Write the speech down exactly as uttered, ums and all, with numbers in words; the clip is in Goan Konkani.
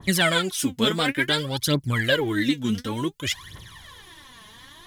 कांय जाणांक सुपरमार्केटांत वचप म्हणल्यार व्हडली गुंतवणूक कशी.